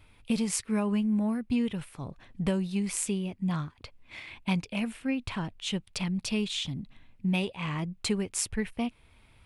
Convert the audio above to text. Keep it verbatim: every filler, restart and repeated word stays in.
It is growing more beautiful, though you see it not, and every touch of temptation may add to its perfection.